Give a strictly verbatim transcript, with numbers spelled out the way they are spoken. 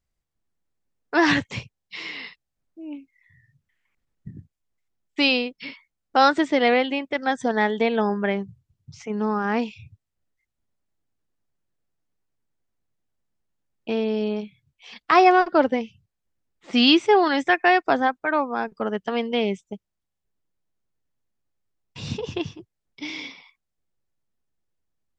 Arte. Sí, ¿cuándo se celebra el Día Internacional del Hombre? Si no hay. Eh... Ah, ya me acordé. Sí, según esto acaba de pasar, pero me acordé también de este.